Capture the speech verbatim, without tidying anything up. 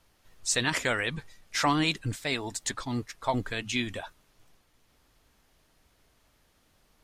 Sennacherib tried and failed to con- conquer Judah.